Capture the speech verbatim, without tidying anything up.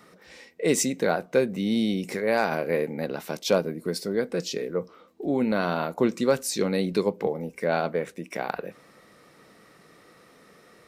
e si tratta di creare nella facciata di questo grattacielo una coltivazione idroponica verticale.